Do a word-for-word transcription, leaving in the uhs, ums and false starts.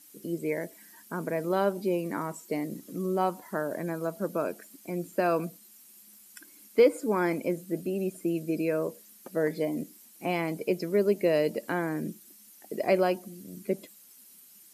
easier. Uh, but I love Jane Austen, love her, and I love her books. And so this one is the B B C video version, and it's really good. Um, I like the